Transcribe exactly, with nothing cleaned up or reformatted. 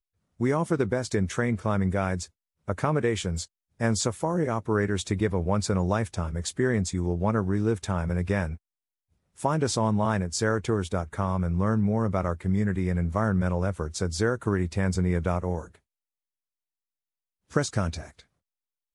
We offer the best in train climbing guides, accommodations, and safari operators to give a once-in-a-lifetime experience you will want to relive time and again. Find us online at zara tours dot com and learn more about our community and environmental efforts at zara karidi tanzania dot org. Press contact.